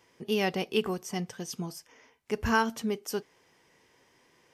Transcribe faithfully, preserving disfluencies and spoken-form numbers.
eher der Egozentrismus, gepaart mit so